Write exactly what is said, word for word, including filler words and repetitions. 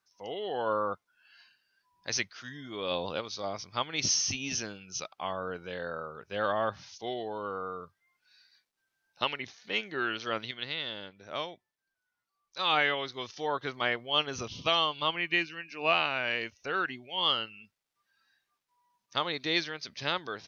Four. I said cruel. That was awesome. How many seasons are there? There are four. How many fingers are on the human hand? Oh. Oh, I always go with four because my one is a thumb. How many days are in July? thirty-one. How many days are in September?